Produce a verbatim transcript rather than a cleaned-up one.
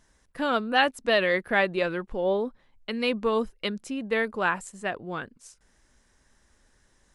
"Come, that's better," cried the other pole, and they both emptied their glasses at once.